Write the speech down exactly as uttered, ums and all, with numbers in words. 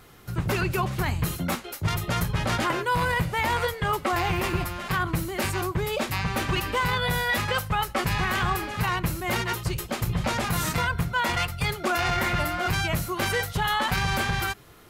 fulfill your plan. I know that there's no way out of misery. We gotta let go from the ground and find humanity. Stop fighting inward and look at who's in charge.